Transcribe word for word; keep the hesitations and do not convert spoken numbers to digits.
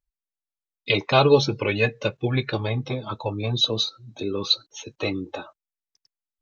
El cargo se proyecta públicamente a comienzos de los setenta.